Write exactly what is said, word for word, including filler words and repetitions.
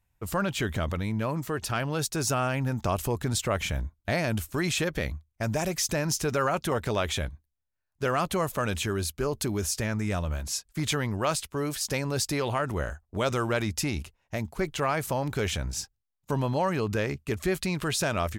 a furniture company known for timeless design and thoughtful construction, and free shipping, and that extends to their outdoor collection. Their outdoor furniture is built to withstand the elements, featuring rust-proof stainless steel hardware, weather-ready teak, and quick-dry foam cushions. For Memorial Day, get fifteen percent off